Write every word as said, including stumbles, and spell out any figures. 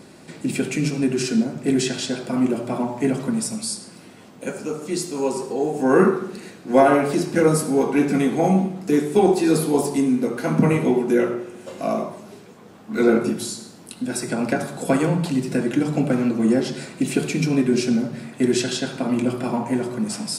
Ils firent une journée de chemin et le cherchèrent parmi leurs parents et leurs connaissances. After the feast was over, while his parents were returning home, they thought Jesus was in the company of their uh, relatives. Verset quarante-quatre, croyant qu'il était avec leurs compagnons de voyage, ils firent une journée de chemin et le cherchèrent parmi leurs parents et leurs connaissances.